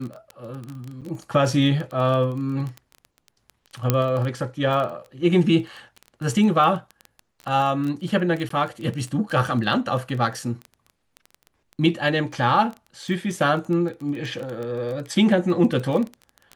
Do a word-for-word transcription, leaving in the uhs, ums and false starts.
quasi ähm, habe hab ich gesagt, ja, irgendwie, das Ding war, ähm, ich habe ihn dann gefragt, ja, bist du gar am Land aufgewachsen? Mit einem klar suffisanten, äh, zwinkernden Unterton.